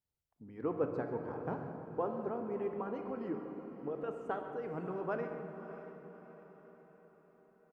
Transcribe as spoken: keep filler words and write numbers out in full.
मेरो बच्चाको खाता पन्ध्र मिनेटमा नै खोलियो। म त साँच्चै भन्नु हो भने